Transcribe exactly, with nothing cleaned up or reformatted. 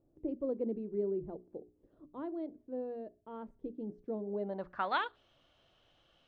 people are going to be really helpful. I went for ass-kicking strong women of colour.